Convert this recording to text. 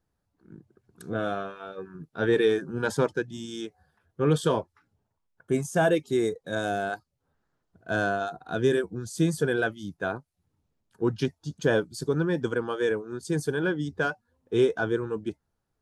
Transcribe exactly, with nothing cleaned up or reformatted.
Uhm, avere una sorta di non lo so, pensare che, ehm, ehm, avere un senso nella vita, oggetti cioè secondo me dovremmo avere un senso nella vita e avere un obiettivo